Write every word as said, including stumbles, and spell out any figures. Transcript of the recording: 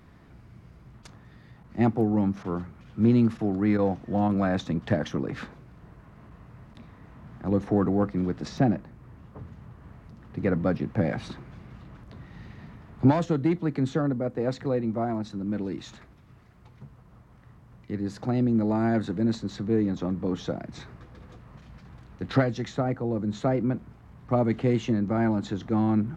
Ample room for meaningful, real, long-lasting tax relief. I look forward to working with the Senate to get a budget passed. I'm also deeply concerned about the escalating violence in the Middle East. It is claiming the lives of innocent civilians on both sides. The tragic cycle of incitement, provocation, and violence has gone